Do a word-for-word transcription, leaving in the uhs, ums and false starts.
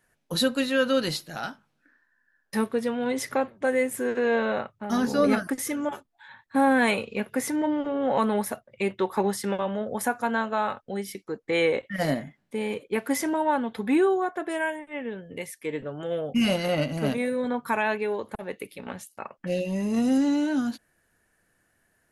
お食事はどうでした？食事も美味しかったです。ああ、その、うなん。屋久島、はい。屋久島も、あの、おさ、えっと、鹿児島もお魚が美味しくて、えで、屋久島は、あの、トビウオが食べられるんですけれども、え、トえビウオの唐揚げを食べてきました。え、ええ、ええ、あ、